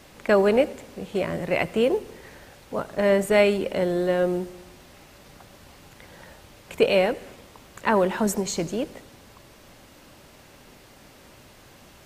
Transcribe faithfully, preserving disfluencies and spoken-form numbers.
اتكونت هي عن الرئتين زي الاكتئاب أو الحزن الشديد.